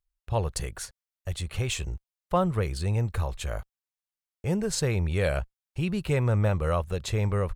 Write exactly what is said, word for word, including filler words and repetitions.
politics, education, fundraising, and culture. In the same year, he became a member of the Chamber of